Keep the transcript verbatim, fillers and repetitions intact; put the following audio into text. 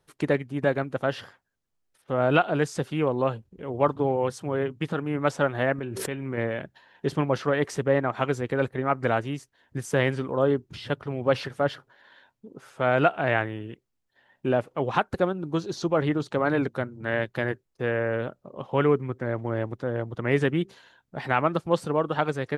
كده جديده جامده فشخ. فلا لسه فيه والله. وبرضه اسمه ايه، بيتر ميمي مثلا هيعمل فيلم آه، اسمه المشروع اكس باين او حاجه زي كده لكريم عبد العزيز، لسه هينزل قريب، شكله مبشر فشخ. فلا يعني، لا. وحتى كمان جزء السوبر هيروز كمان اللي كان آه، كانت آه، هوليوود مت- م- مت- متميزه بيه. احنا عملنا في مصر برضه حاجه زي كده.